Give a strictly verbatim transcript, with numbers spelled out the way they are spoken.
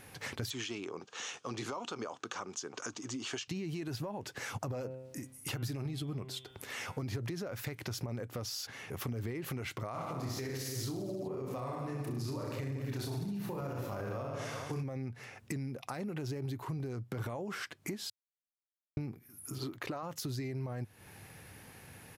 das Sujet und, und die Wörter mir auch bekannt sind. Also ich verstehe jedes Wort, aber ich habe sie noch nie so benutzt. Und ich glaube, dieser Effekt, dass man etwas von der Welt, von der Sprache sich selbst so wahrnimmt und so erkennt, wie das noch nie vorher der Fall war, und man in ein oder derselben Sekunde berauscht ist, klar zu sehen meint,